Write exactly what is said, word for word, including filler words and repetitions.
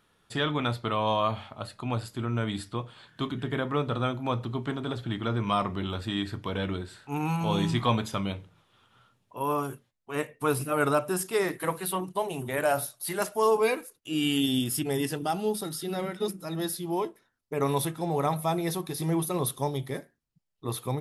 Sí, algunas, pero ah, así como ese estilo no he visto. Tú que- te quería preguntar también como, ¿tú qué opinas de las películas de Marvel, así superhéroes? O D C Mm, Comics también. oh, eh, pues la verdad es que creo que son domingueras. Sí las puedo ver y si me dicen vamos al cine a verlos, tal vez sí voy, pero no soy como gran fan y eso que sí me gustan los cómics, ¿eh? Los cómics.